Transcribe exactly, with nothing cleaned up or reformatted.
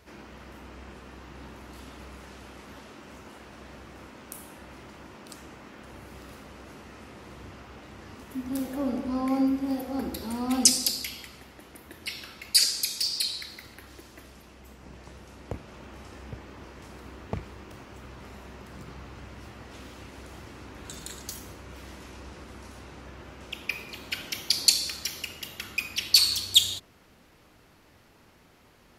เทอ่อนๆเทอ่อนๆ